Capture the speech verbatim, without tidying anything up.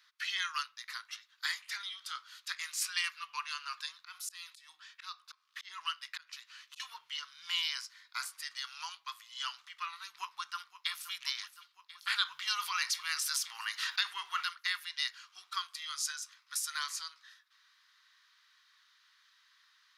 parent the country. I ain't telling you to, to enslave nobody or nothing. I'm saying to you, help to parent the country. You will be amazed as to the amount of young people, and I work with them every day. I had a beautiful experience this morning. I work with them every day, who come to you and says, Mister Nelson,